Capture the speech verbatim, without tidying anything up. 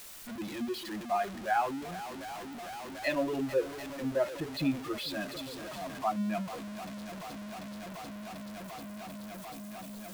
the industry by value, and a little bit, and about fifteen percent uh, by number.